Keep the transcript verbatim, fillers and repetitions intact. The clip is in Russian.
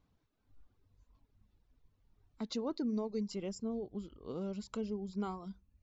а чего ты много интересного расскажи узнала